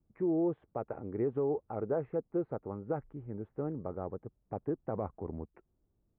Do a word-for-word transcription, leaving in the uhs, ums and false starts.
اوس پتہٕ انگریزو اردہ شیتھ تہٕ ستونزاہ کہِ ہندوستٲنۍ بغاوت پتہٕ تباہ کوٚرمُت۔